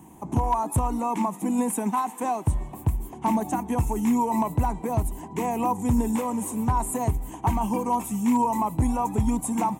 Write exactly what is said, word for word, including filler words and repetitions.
I pour out all of my feelings and heartfelt. I'm a champion for you, I'm a black belt. Girl, loving alone is an asset. I'ma hold on to you, I'ma be loving you till I'm